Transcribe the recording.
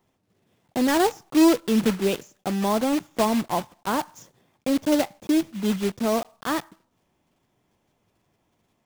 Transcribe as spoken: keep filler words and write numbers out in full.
Another school integrates a modern form of art, interactive digital art.